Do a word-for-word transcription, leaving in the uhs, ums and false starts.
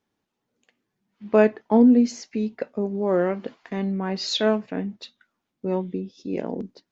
But only speak a word, and my servant will be healed.